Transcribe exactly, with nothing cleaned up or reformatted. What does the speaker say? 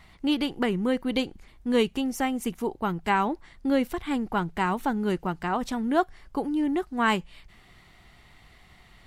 Nghị định bảy mươi quy định, người kinh doanh dịch vụ quảng cáo, người phát hành quảng cáo và người quảng cáo ở trong nước cũng như nước ngoài